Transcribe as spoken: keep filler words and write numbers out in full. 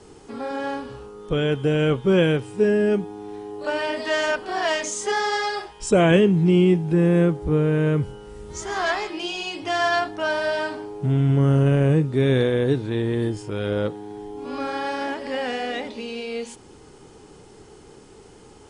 Padapasa Padapasa Sanidapa Sanidapa Magaresa Magaresa